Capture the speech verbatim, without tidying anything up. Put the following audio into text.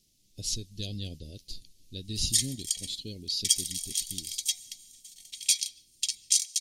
À cette dernière date, la décision de construire le satellite est prise.